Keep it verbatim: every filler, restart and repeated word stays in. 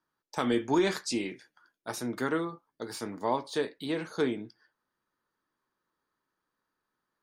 Tá mé buíoch díobh as an gcruth agus an bhfáilte iarchúin